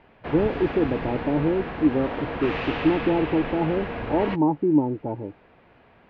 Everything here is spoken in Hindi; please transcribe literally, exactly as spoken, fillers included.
वह उसे बताता है कि वह उससे कितना प्यार करता है और माफ़ी मांगता है।